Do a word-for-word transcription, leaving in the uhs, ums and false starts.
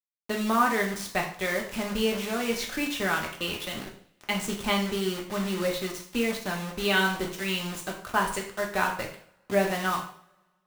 The modern spectre can be a joyous creature on occasion, as he can be when he wishes fearsome beyond the dreams of classic or Gothic revenants.